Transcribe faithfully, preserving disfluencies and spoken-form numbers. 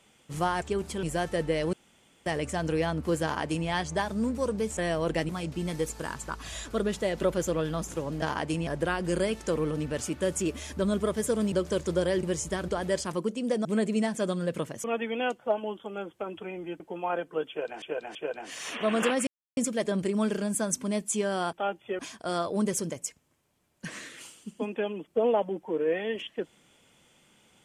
Vache utilizată de Alexandru Ioan Cuza din Iași, dar nu vorbesc organic mai bine despre asta. Vorbește profesorul nostru din drag, rectorul Universității, domnul profesor unii doctor Tudorel, universitar Toader, și-a făcut timp de no- Bună dimineața, domnule profesor! Bună dimineața, mulțumesc pentru invit, cu mare plăcere. Vă mulțumesc din suflet. În primul rând să-mi spuneți uh, unde sunteți. Suntem, stăm la București.